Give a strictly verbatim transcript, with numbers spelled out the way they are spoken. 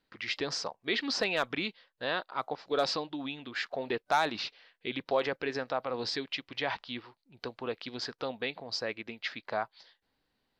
de extensão. Mesmo sem abrir, né, a configuração do Windows com detalhes, ele pode apresentar para você o tipo de arquivo. Então, por aqui você também consegue identificar